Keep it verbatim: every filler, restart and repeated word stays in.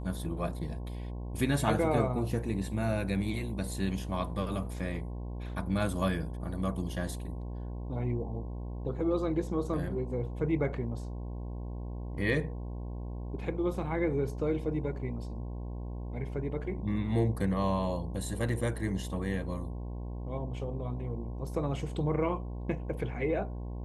في نفس الوقت يعني. وفي ناس على فكرة حاجة. بيكون شكل جسمها جميل بس مش معضلة كفاية، حجمها صغير، أنا برضه مش عايز كده. ايوه ايوه. طب بتحب مثلا جسم مثلا فاهم؟ زي فادي بكري مثلا؟ إيه؟ بتحب مثلا حاجه زي ستايل فادي بكري مثلا؟ عارف فادي بكري؟ ممكن اه، بس فادي فكري مش طبيعي برضه. اه ما شاء الله عليه والله، اصلا انا شفته مره في الحقيقه.